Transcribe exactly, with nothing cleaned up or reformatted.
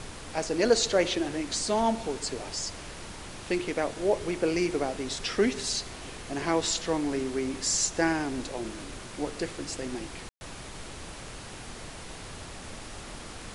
as an illustration and an example to us, thinking about what we believe about these truths and how strongly we stand on them, what difference they make.